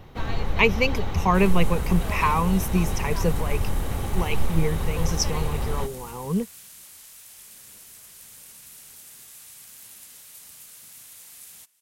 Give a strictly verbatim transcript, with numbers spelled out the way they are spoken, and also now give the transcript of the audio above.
I think part of like what compounds these types of like like weird things is feeling like you're alone.